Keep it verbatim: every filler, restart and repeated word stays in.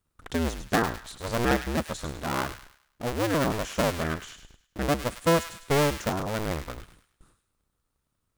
Timothy Barracks was a magnificent guy, a winner on the show bench, and of the first field trial in England.